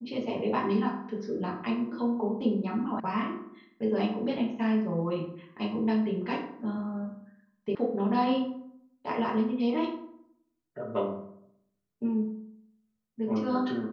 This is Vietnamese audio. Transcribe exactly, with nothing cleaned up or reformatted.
chia sẻ với bạn ấy là thực sự là anh không cố tình nhắm vào quá, bây giờ anh cũng biết anh sai rồi, anh cũng đang tìm cách ờ, tìm phục nó đây, đại loại là như thế đấy. Dạ vâng. Ừ, được Vâng, nói chưa? chung